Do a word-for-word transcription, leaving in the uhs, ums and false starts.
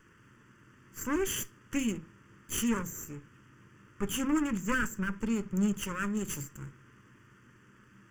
Слышь ты, Челси, почему нельзя смотреть «Нить человечества»?